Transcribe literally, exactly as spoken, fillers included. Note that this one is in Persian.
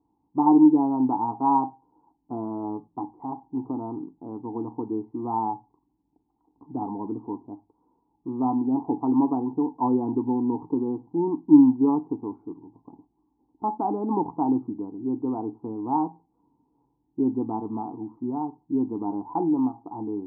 برمیگردن به عقب و کست میکنن به قول خودش و در مقابل فورکست و میگن خب حالا ما برای اینکه آینده به اون نقطه برسیم اینجا چطور شروع بکنیم. پس دلایل مختلفی داره، یه عده برای ثروت، یه عده برای معروفیت، یه عده برای حل مسئله